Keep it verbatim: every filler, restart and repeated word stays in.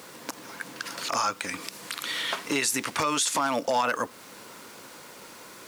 Uh, okay. Is the proposed final audit report